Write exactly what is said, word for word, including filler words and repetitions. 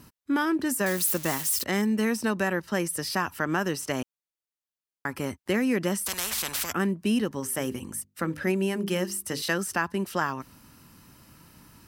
Mom deserves the best, and there's no better place to shop for Mother's Day. Market. They're your destination for unbeatable savings, from premium gifts to show-stopping flowers.